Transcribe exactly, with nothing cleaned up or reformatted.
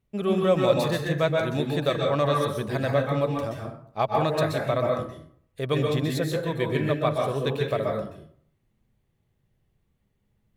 ରୁମ୍‌ର ମଝିରେ ଥିବା ତ୍ରିମୁଖୀ ଦର୍ପଣର ସୁବିଧା ନେବାକୁ ମଧ୍ୟ ଆପଣ ଚାହିଁପାରନ୍ତି ଏବଂ ଜିନିଷଟିକୁ ବିଭିନ୍ନ ପାର୍ଶ୍ୱରୁ ଦେଖିପାରନ୍ତି।